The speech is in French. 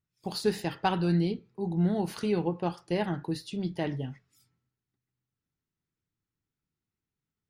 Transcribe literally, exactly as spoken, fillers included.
Pour se faire pardonner, Augmont offrit au reporter un costume italien.